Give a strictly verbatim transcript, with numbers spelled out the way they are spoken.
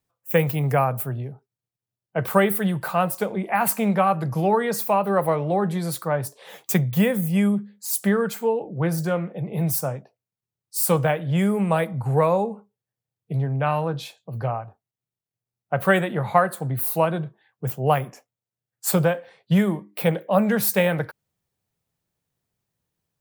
thanking God for you. I pray for you constantly, asking God, the glorious Father of our Lord Jesus Christ, to give you spiritual wisdom and insight so that you might grow in your knowledge of God. I pray that your hearts will be flooded with light so that you can understand the